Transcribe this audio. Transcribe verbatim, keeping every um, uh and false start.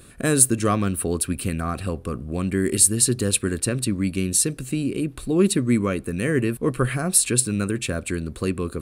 As the drama unfolds, we cannot help but wonder, is this a desperate attempt to regain sympathy, a ploy to rewrite the narrative, or perhaps just another chapter in the playbook of